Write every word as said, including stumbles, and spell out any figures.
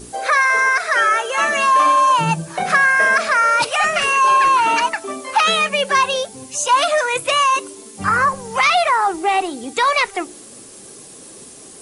Ha ha, you're it! Ha ha, you're it! Hey, everybody! Shay, who is it? All right already. You don't have to...